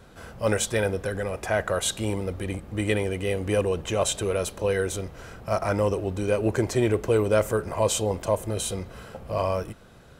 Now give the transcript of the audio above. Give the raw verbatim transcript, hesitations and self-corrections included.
understanding that they're going to attack our scheme in the be beginning of the game and be able to adjust to it as players. And uh, I know that we'll do that. We'll continue to play with effort and hustle and toughness. And uh,